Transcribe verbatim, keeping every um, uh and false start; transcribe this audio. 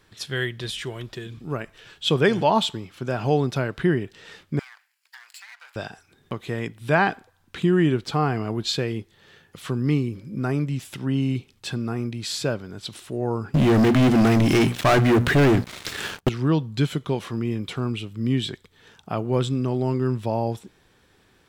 It's very disjointed. Right. So they yeah. lost me for that whole entire period. Now, that, okay, that period of time, I would say, for me, ninety-three to ninety-seven, that's a four-year, maybe even ninety-eight, five-year period, it was real difficult for me in terms of music. I wasn't no longer involved